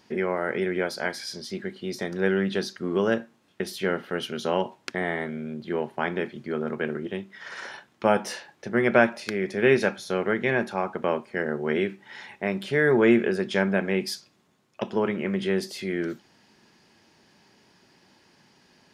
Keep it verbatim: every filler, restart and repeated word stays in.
your A W S access and secret keys, then literally just Google it. It's your first result, and you'll find it if you do a little bit of reading. But to bring it back to today's episode, we're going to talk about Carrier Wave. And Carrier Wave is a gem that makes uploading images to